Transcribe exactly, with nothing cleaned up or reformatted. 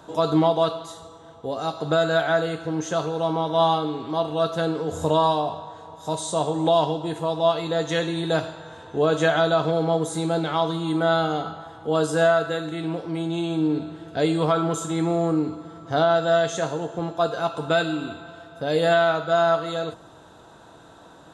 قد مضت وأقبل عليكم شهر رمضان مرة أخرى خصه الله بفضائل جليلة وجعله موسما عظيما وزادا للمؤمنين. أيها المسلمون، هذا شهركم قد أقبل، فيا باغي